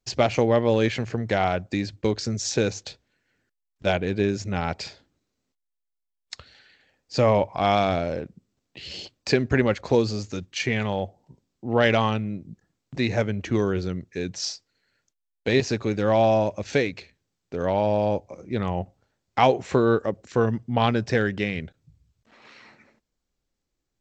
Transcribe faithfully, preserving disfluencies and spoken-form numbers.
special revelation from God. These books insist that it is not. So uh, Tim pretty much closes the channel right on the heaven tourism. It's basically they're all a fake. They're all, you know, out for uh, for monetary gain.